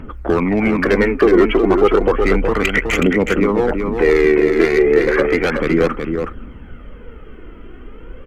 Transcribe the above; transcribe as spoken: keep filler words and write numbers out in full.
con un incremento del ocho coma cuatro por ciento respecto al mismo periodo del ejercicio anterior.